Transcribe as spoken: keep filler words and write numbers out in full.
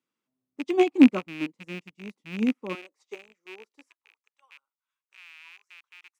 The Jamaican government has introduced new foreign exchange rules to support the dollar. The rules include